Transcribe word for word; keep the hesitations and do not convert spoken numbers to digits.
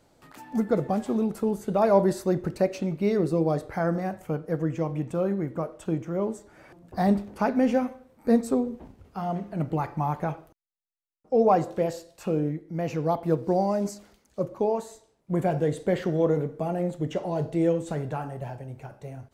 We've got a bunch of little tools today. Obviously protection gear is always paramount for every job you do. We've got two drills and tape measure, pencil um, and a black marker. Always best to measure up your blinds, of course. We've had these special ordered at Bunnings which are ideal so you don't need to have any cut down.